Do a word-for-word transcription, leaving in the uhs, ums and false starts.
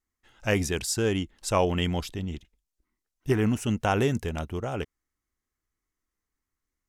a exersării sau a unei moșteniri. Ele nu sunt talente naturale.